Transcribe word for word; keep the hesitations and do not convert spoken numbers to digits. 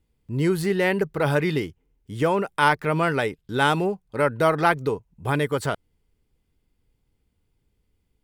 New Zealand प्रहरीले यौन आक्रमणलाई 'लामो र डरलाग्दो' भनेको छ।